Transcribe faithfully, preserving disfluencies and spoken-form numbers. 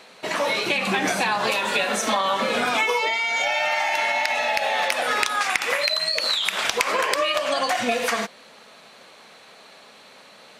Okay, I'm Sally. I'm Ben's mom. We made a little commute from